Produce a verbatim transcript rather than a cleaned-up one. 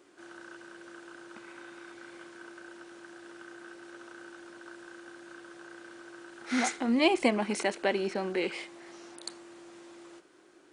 A mniej nem hiszem, że jest bariton byś.